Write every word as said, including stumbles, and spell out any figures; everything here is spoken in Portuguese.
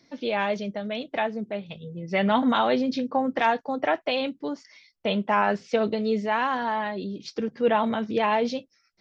A viagem também trazem perrengues. É normal a gente encontrar contratempos, tentar se organizar e estruturar uma viagem,